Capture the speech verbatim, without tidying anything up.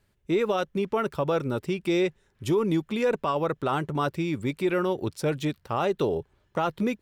એ વાતની પણ ખબર નથી કે, જો ન્યુક્લિયર પાવર પ્લાન્ટમાંથી વિકિરણો ઉત્સર્જિત થાય તો, પ્રાથમિક